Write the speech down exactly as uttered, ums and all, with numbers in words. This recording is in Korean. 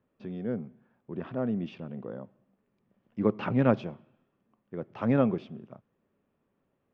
증인은 우리 하나님이시라는 거예요. 이거 당연하죠. 이거 당연한 것입니다.